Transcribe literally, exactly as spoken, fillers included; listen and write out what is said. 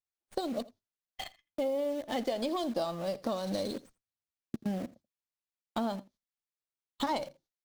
そうなの。へえ、あ、じゃあ日本とあんまり変わんないです。うん。あ、はい。